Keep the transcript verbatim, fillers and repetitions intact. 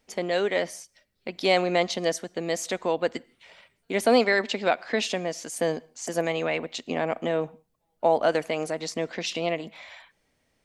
to notice, again, we mentioned this with the mystical, but the, you know, something very particular about Christian mysticism anyway, which, you know, I don't know all other things. I just know Christianity.